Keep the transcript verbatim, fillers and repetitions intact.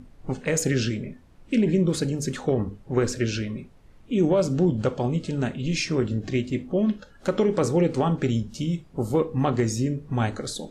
в эс-режиме или Windows одиннадцать Home в эс-режиме. И у вас будет дополнительно еще один третий пункт, который позволит вам перейти в магазин Microsoft.